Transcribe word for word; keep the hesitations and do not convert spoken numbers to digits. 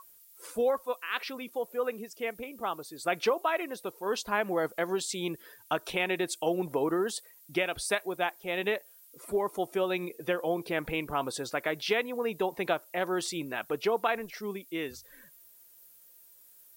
for, for actually fulfilling his campaign promises. Like, Joe Biden is the first time where I've ever seen a candidate's own voters get upset with that candidate for fulfilling their own campaign promises. Like, I genuinely don't think I've ever seen that. But Joe Biden truly is